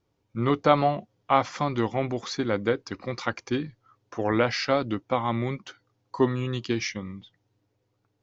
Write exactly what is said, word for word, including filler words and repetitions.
Notamment afin de rembourser la dette contractée pour l'achat de Paramount Communications.